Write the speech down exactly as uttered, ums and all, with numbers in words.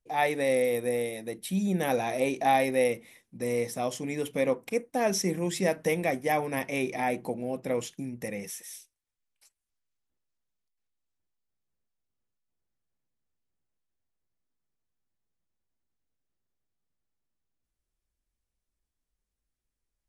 A I de, de, de China, la A I de, de Estados Unidos, pero ¿qué tal si Rusia tenga ya una A I con otros intereses?